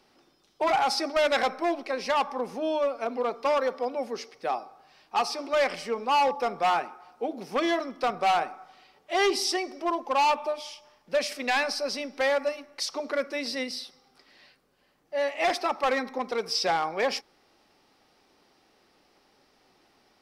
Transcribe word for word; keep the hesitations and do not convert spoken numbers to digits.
Ora, a Assembleia da República já aprovou a moratória para o novo hospital. A Assembleia Regional também. O Governo também. Eis cinco burocratas das finanças impedem que se concretize isso. Esta aparente contradição, este